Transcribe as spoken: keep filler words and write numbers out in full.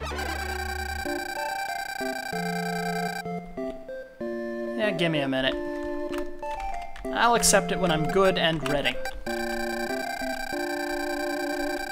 Yeah, give me a minute. I'll accept it when I'm good and ready.